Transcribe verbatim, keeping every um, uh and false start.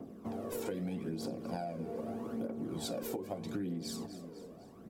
three metres, um, it was uh, forty-five degrees.